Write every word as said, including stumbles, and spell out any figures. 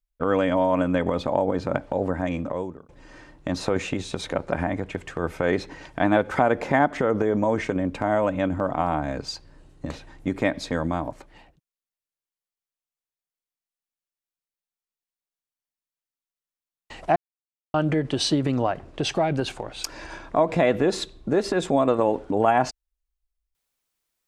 early on, and there was always an overhanging odor. And so she's just got the handkerchief to her face, and I try to capture the emotion entirely in her eyes. Yes, you can't see her mouth. Under deceiving light. Describe this for us. Okay, this, this is one of the last